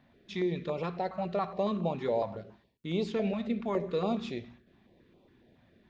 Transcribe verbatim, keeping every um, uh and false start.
Então já está contratando mão de obra. E isso é muito importante